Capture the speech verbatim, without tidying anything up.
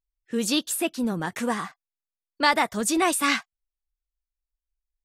富士奇跡の幕はまだ閉じないさ。